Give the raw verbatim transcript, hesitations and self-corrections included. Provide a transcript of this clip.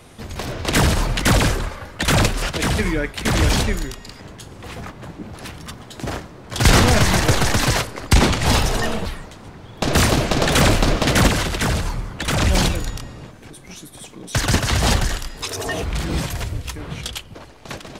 I kill you, I kill you, I kill you.